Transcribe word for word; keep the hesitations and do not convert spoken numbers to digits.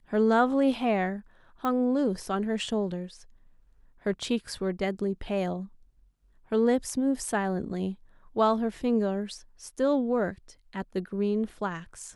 Her lovely hair hung loose on her shoulders. Her cheeks were deadly pale. Her lips moved silently, while her fingers still worked at the green flax.